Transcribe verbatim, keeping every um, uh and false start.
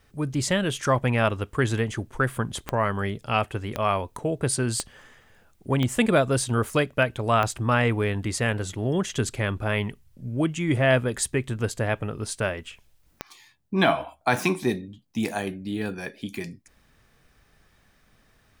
With DeSantis dropping out of the presidential preference primary after the Iowa caucuses, when you think about this and reflect back to last May when DeSantis launched his campaign, would you have expected this to happen at this stage? No. I think that the idea that he could